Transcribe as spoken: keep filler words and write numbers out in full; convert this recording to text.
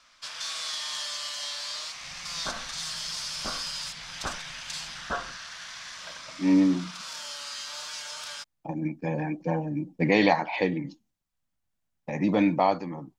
مم. يعني انت انت انت جاي لي على الحلم. تقريبا بعد ما